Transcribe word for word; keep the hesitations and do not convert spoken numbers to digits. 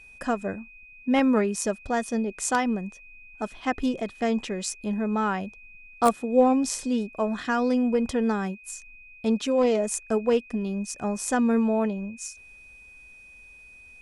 cover memories of pleasant excitement, of happy adventures in her mind, of warm sleep on howling winter nights, and joyous awakenings on summer mornings.